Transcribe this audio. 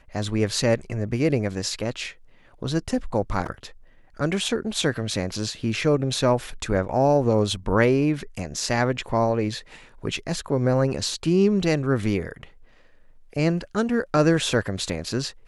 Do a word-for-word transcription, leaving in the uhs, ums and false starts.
as we have said in the beginning of this sketch, was a typical pirate. Under certain circumstances, he showed himself to have all those brave and savage qualities which Esquemeling esteemed and revered. And under other circumstances,